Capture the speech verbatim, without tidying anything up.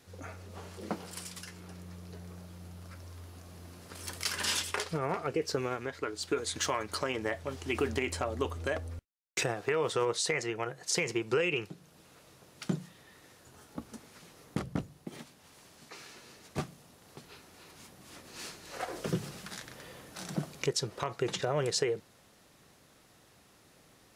Alright, I'll get some uh, methylated spirits and try and clean that one, get a good detailed look at that. Okay, it also seems to be, it seems to be bleeding. Get some pumpage going, you see it.